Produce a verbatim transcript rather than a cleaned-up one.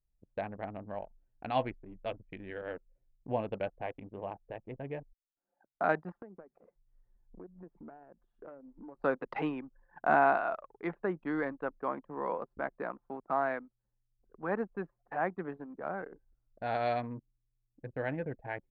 stand around on Raw. And obviously, Undisputed Era are one of the best tag teams of the last decade, I guess. I just think, like, with this match, um, more so the team, uh, if they do end up going to Raw or SmackDown full time, where does this tag division go? Um, is there any other tag